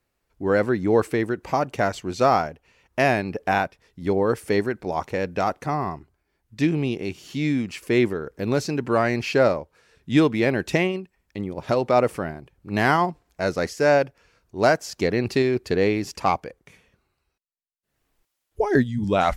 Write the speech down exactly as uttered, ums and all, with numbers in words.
wherever your favorite podcasts reside, and at your favorite blockhead dot com. Do me a huge favor and listen to Brian's show. You'll be entertained and you'll help out a friend. Now, as I said, let's get into today's topic. Why are you laughing?